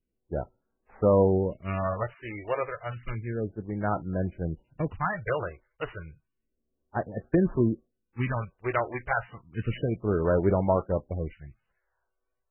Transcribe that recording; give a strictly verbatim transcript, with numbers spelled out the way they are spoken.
Yeah. So, uh, let's see. What other unsung heroes did we not mention? Oh, Client Billy. Listen. I, at FinFleet, we don't, we don't, we pass, it's a straight through, right? We don't mark up the hosting.